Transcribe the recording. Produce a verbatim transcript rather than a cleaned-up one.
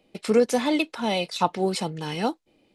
부르즈 할리파에 가보셨나요?